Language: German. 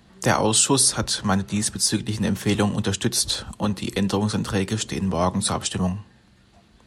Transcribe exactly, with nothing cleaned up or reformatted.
Der Ausschuss hat meine diesbezüglichen Empfehlungen unterstützt und die Änderungsanträge stehen morgen zur Abstimmung.